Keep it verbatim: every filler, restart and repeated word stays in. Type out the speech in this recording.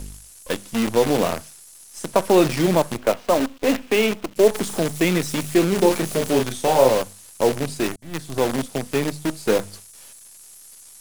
É que, vamos lá. Você está falando de uma aplicação? Perfeito, poucos containers, sim, porque eu não gosto de compor só alguns serviços, alguns containers, tudo certo.